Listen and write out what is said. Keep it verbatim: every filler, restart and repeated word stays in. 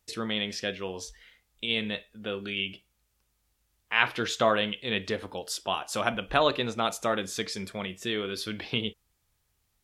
remaining schedules in the league after starting in a difficult spot. So had the Pelicans not started six and twenty-two, this would be